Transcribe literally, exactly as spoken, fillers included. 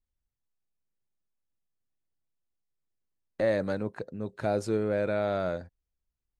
É, mas no, ca- no caso eu era.